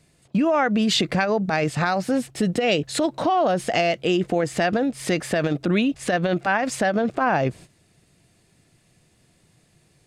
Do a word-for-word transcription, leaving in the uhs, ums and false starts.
U R B Chicago buys houses today, so call us at eight four seven, six seven three, seven five seven five.